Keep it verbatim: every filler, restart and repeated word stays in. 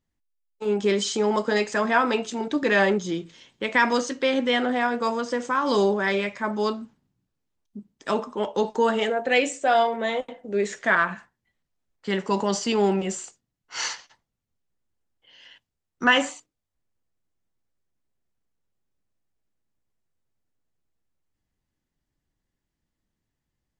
que eles tinham uma conexão realmente muito grande. E acabou se perdendo, real, igual você falou. Aí acabou oc- ocorrendo a traição, né, do Scar, que ele ficou com ciúmes. Mas